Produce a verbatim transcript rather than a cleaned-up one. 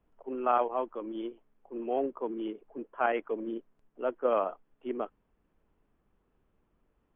คนลาวเฮาก็มีคนมงก็มีคนไทยก็มีแล้วก็ที่มา